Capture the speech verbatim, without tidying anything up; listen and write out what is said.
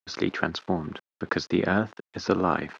transformed because the Earth is alive.